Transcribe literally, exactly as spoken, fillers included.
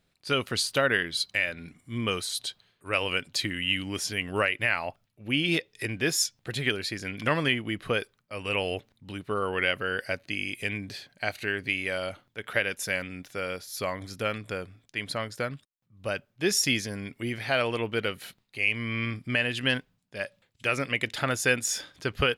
So for starters, and most relevant to you listening right now, we, in this particular season, normally we put a little blooper or whatever at the end after the uh, the credits and the song's done, the theme song's done. But this season, we've had a little bit of game management that doesn't make a ton of sense to put